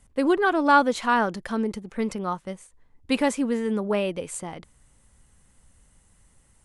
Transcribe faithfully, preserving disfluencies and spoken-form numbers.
They would not allow the child to come into the printing office, because he was in the way, they said.